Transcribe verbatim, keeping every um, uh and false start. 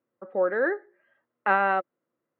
reporter. Um,